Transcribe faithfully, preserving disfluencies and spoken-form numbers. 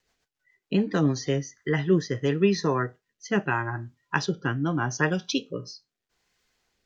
Entonces, las luces del resort se apagan, asustando más a los chicos.